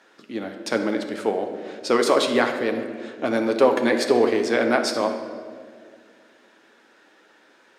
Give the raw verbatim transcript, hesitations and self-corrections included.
you know, ten minutes before. So it starts yapping, and then the dog next door hears it, and that starts